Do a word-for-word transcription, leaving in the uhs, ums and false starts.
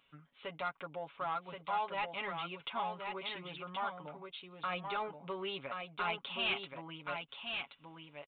said Doctor Bullfrog with all that energy of tone for which he was remarkable. I don't believe it. I can't believe it. I can't believe it.